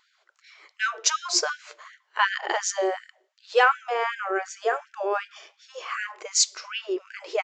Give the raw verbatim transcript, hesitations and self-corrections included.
Now, Joseph, uh, as a young man or as a young boy, he had this dream and he had